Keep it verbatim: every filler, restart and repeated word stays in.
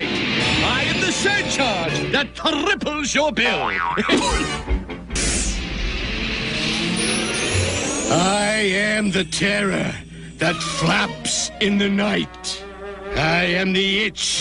I am the surcharge that triples your bill. I am the terror that flaps in the night. I am the itch